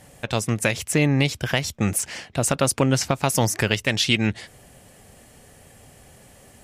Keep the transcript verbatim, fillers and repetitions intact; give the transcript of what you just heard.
zweitausendsechzehn nicht rechtens. Das hat das Bundesverfassungsgericht entschieden.